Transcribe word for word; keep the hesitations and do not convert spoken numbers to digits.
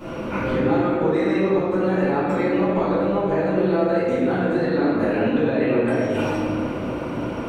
എന്നാലും പുതിയ നിയമഭക്തന് രാത്രിയെന്നോ പകലെന്നോ ഭേദമില്ലാതെ ഇന്ന് അടുത്ത് ചെല്ലാൻ രണ്ട് കാര്യങ്ങൾക്കായി.